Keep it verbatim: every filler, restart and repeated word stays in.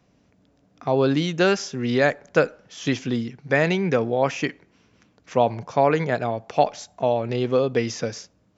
our leaders reacted swiftly, banning the warship from calling at our ports or naval bases